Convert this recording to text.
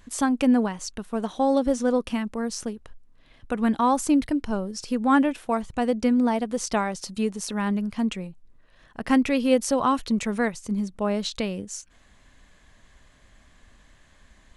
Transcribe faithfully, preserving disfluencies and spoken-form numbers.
sunk in the west before the whole of his little camp were asleep. But when all seemed composed, he wandered forth by the dim light of the stars to view the surrounding country, a country he had so often traversed in his boyish days.